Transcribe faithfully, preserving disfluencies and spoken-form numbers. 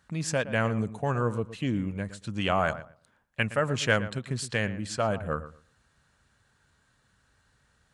He sat down in the corner of a pew next to the aisle, and Feversham took his stand beside her.